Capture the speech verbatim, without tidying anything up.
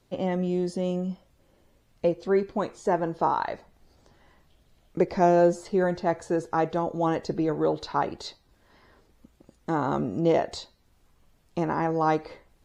am using a three point seven five because here in Texas, I don't want it to be a real tight um, knit. And I like